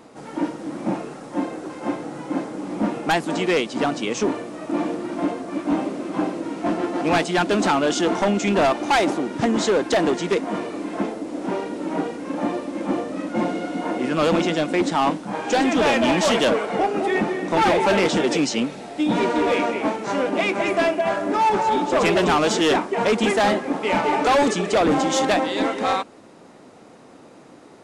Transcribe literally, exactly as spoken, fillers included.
慢速机队即将结束。另外，即将登场的是空军的快速喷射战斗机队。李总统任威先生非常专注地凝视着空中分列式的进行。第一梯队是 A T 三高级。首先登场的是 A T 三高级教练机时代。